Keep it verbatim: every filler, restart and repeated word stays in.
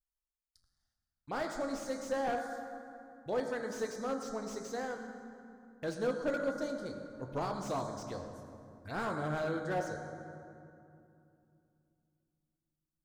My twenty-six F, boyfriend of six months, twenty-six M, has no critical thinking or problem-solving skills. I don't know how to address it.